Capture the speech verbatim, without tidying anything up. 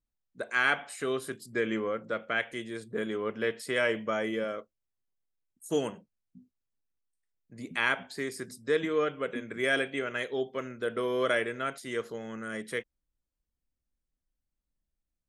the app shows it's delivered, the package is delivered. Let's say I buy a phone. The app says it's delivered, but in reality, when I opened the door, I did not see a phone. I checked